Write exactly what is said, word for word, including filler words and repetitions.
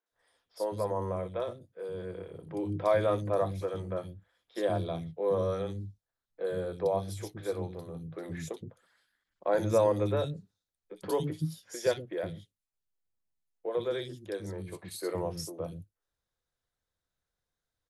Son Son zamanlarda, zamanlarda, eee, eee, bu bu Tayland Tayland taraflarındaki taraflarındaki yerler, yerler, oraların, oraların, eee, eee, doğası doğası çok çok güzel güzel olduğunu olduğunu duymuştum. duymuştum. Aynı Aynı zamanda da, zamanda e, tropik, tropik, sıcak bir sıcak bir yer. yer. Oralara Oralara gidip gidip gezmeyi gezmeyi çok çok istiyorum istiyorum aslında. aslında.